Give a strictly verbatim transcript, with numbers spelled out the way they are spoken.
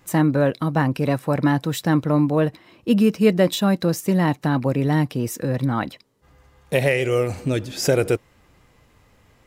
Cemből, a bánki református templomból igét hirdet Sajtos Szilárd tábori lelkész őrnagy. E helyről nagy szeretet